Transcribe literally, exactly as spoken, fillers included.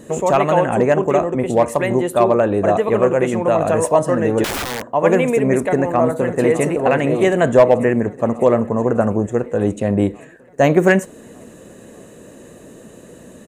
చాలా మంది అడిగాను కూడా మీకు వాట్సాప్ గ్రూప్ కావాలా లేదా ఎవరికైనా ఇంత రెస్పాన్స్ అనేది అవన్నీ మీరు మీరు కింద కామెంట్స్ లో తెలియజేయండి. అలానే ఇంకేదైనా జాబ్ అప్డేట్ మీరు కనుక్కోవాలనుకున్నా కూడా దాని గురించి కూడా తెలియజేయండి. Thank you friends.